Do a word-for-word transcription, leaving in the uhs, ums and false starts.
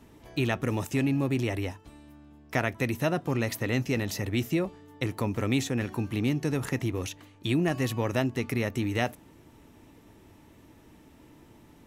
y la promoción inmobiliaria, caracterizada por la excelencia en el servicio, el compromiso en el cumplimiento de objetivos y una desbordante creatividad.